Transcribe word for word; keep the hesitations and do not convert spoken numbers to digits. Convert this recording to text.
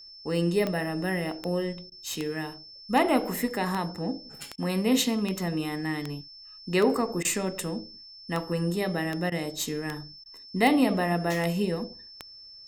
waingia barabara ya Old Chira. Baada ya kufika hapo, muendeshe mita mia nane. Geuka kushoto na kuingia barabara ya Chira. Ndani ya barabara hiyo,